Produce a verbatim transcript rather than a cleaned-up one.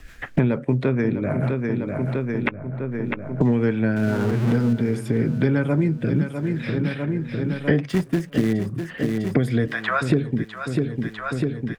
en la punta de la punta de la punta de la punta de la como de la de donde se de la herramienta, de la herramienta, de la herramienta, de la herramienta. El chiste es que pues le talló hacia el juguete, hacia el juguete, hacia el juguete.